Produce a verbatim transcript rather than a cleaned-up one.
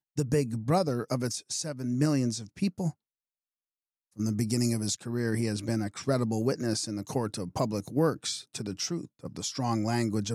the big brother of its seven millions of people. From the beginning of his career, he has been a credible witness in the court of public works to the truth of the strong language of